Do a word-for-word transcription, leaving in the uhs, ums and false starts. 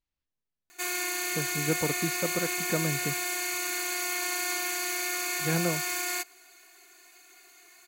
Pues es deportista prácticamente. Ya no.